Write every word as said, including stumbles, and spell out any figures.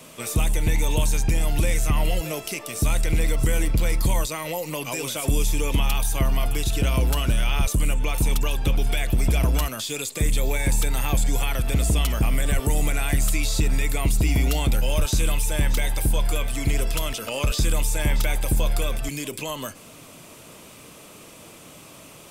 It's like a nigga lost his damn legs, I don't want no kicking. It's like a nigga barely play cards, I don't want no dealings. I wish I would shoot up my ops, sorry my bitch get out running. I spin a block till bro double back, we got a runner. Shoulda stayed your ass in the house, you hotter than the summer. I'm in that room and I ain't see shit, nigga, I'm Stevie Wonder. All the shit I'm saying, back the fuck up, you need a plunger. All the shit I'm saying, back the fuck up, you need a plumber.